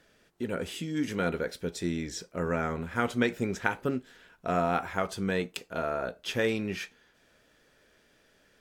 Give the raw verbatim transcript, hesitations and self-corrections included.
you know, a huge amount of expertise around how to make things happen, uh, how to make uh, change